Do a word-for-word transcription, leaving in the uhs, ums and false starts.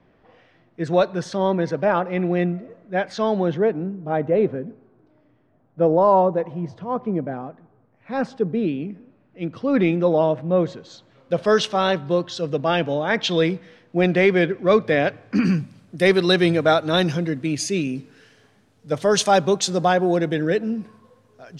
is what the psalm is about. And when that psalm was written by David, the law that he's talking about has to be including the law of Moses. The first five books of the Bible. Actually, when David wrote that, David living about nine hundred B C, the first five books of the Bible would have been written